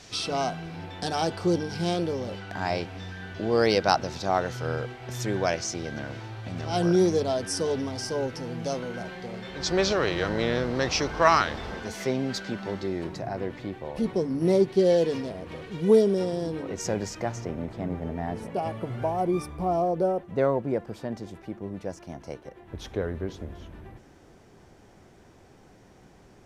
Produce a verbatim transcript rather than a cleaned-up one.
shot, and I couldn't handle it. I worry about the photographer through what I see in their, in their I work. knew that I'd sold my soul to the devil that day. It's misery. I mean, it makes you cry. The things people do to other people. People naked and they're, they're women. It's so disgusting, you can't even imagine. A stack of bodies piled up. There will be a percentage of people who just can't take it. It's scary business.